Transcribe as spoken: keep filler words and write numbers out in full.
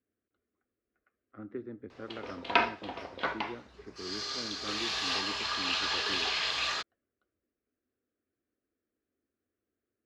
Antes de empezar la campaña contra Castilla, se produjo un cambio simbólico significativo.